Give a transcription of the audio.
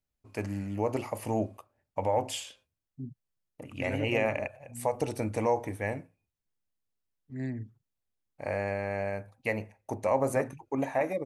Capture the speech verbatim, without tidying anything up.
كنت الواد الحفروك، ما بقعدش. يعني جامد أوي. هي فترة انطلاقي، فاهم. امم. آه يعني كنت اه طب. بذاكر كل حاجة.